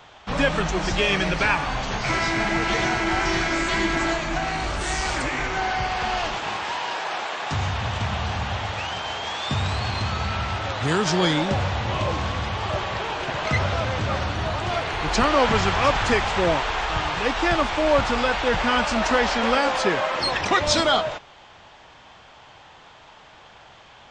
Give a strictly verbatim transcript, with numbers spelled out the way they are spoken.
Difference with the game in the back. Here's Lee. The turnovers have upticked for them. They can't afford to let their concentration lapse here. Puts it up.